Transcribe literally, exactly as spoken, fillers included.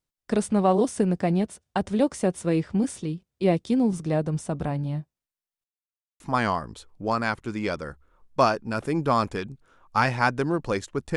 Красноволосый, наконец, отвлекся от своих мыслей и окинул взглядом собрание. My arms, one after the other, but nothing daunted, I had them replaced with